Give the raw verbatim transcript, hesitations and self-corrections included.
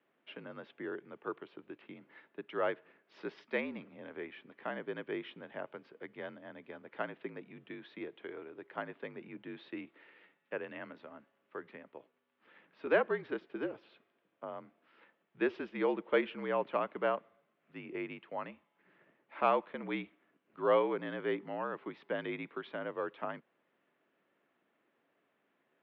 and the spirit and the purpose of the team that drive sustaining innovation, the kind of innovation that happens again and again, the kind of thing that you do see at Toyota, the kind of thing that you do see at an Amazon, for example. So that brings us to this. Um, this is the old equation we all talk about, the eighty twenty. How can we grow and innovate more if we spend eighty percent of our time